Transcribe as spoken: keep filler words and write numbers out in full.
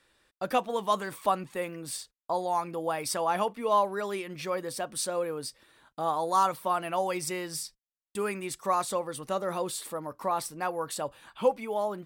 a couple of other fun things along the way. So I hope you all really enjoyed this episode. It was uh, a lot of fun, and always is, doing these crossovers with other hosts from across the network. So I hope you all